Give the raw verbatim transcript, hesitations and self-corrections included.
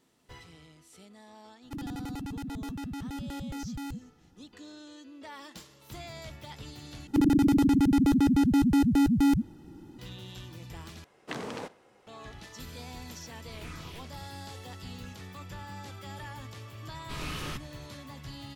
消せない過去を激しく憎んだ世界逃げた自転車でお互いお宝